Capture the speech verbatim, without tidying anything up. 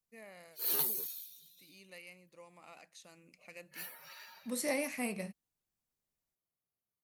حاجة تقيلة يعني، دراما اكشن الحاجات دي؟ بصي اي حاجه.